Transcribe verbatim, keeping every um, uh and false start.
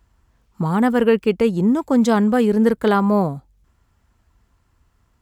மாணவர்கள் கிட்ட இன்னும் கொஞ்சம் அன்பா இருந்திருக்கலாமோ?